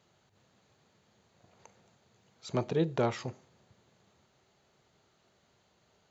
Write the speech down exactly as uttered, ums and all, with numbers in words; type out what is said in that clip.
смотреть дашу